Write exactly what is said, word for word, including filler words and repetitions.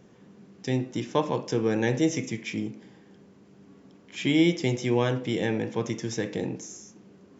twenty fourth October nineteen sixty three three twenty one P M and forty two seconds